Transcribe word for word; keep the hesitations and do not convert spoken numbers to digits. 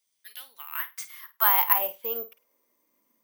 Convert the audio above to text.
learned a lot, but I think